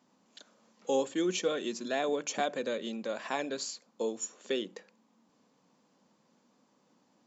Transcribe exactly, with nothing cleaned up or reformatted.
Our future is never trapped in the hands of fate.